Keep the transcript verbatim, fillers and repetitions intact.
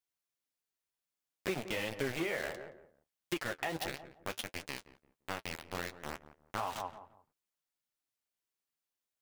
Been getting through here. Secret entrance. What should we do? Not even worried. Oh.